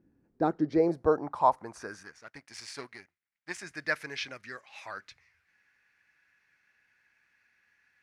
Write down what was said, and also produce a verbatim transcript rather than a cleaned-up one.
Doctor James Burton Kaufman says this. I think this is so good. This is the definition of your heart.